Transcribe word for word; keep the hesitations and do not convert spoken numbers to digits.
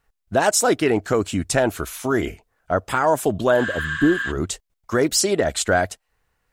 That's like getting Co Q ten for free. Our powerful blend of beetroot, grapeseed extract,